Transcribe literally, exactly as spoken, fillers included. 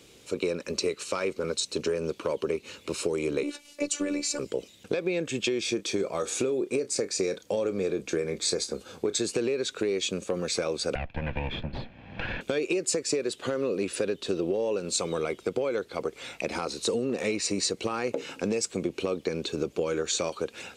again and take five minutes to drain the property before you leave. It's really simple. Let me introduce you to our Flow eight six eight automated drainage system, which is the latest creation from ourselves at Apt Innovations. Now, eight six eight is permanently fitted to the wall in somewhere like the boiler cupboard. It has its own A C supply, and this can be plugged into the boiler socket